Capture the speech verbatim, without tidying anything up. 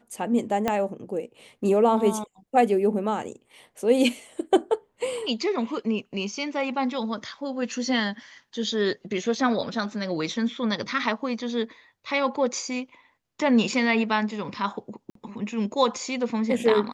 产品单价又很贵，你又浪费钱，哦。会计又会骂你，所以你这种会你你现在一般这种货，它会不会出现就是比如说像我们上次那个维生素那个，它还会就是它要过期，但你现在一般这种它会这种过期的风就是险大吗？